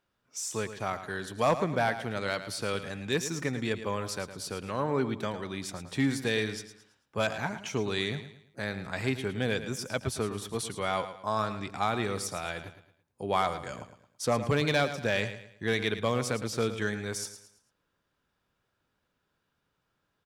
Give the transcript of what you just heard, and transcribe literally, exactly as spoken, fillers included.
Slick Talkers, welcome back to another episode, and this is going to be a bonus episode. Normally we don't release on Tuesdays, but actually, and I hate to admit it, this episode was supposed to go out on the audio side a while ago. So I'm putting it out today. You're going to get a bonus episode during this